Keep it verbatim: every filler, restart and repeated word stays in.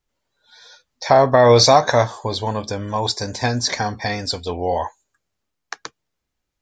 Tabaruzaka was one of the most intense campaigns of the war.